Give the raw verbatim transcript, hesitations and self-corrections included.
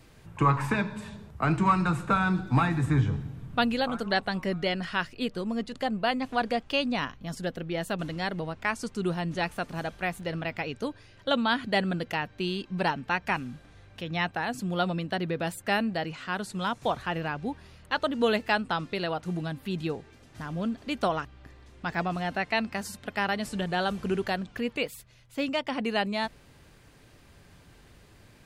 To accept and to understand my decision. Panggilan untuk datang ke Den Haag itu mengejutkan banyak warga Kenya yang sudah terbiasa mendengar bahwa kasus tuduhan jaksa terhadap presiden mereka itu lemah dan mendekati berantakan. Kenyatta semula meminta dibebaskan dari harus melapor hari Rabu atau dibolehkan tampil lewat hubungan video, namun ditolak. Mahkamah mengatakan kasus perkaranya sudah dalam kedudukan kritis sehingga kehadirannya